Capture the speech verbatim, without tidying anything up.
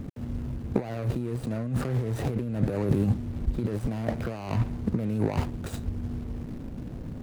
While he is known for his hitting ability, he does not draw many walks.